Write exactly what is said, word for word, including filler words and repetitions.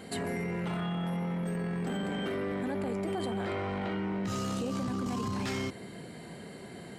でしょ。あなた言ってたじゃない。消えてなくなりたい。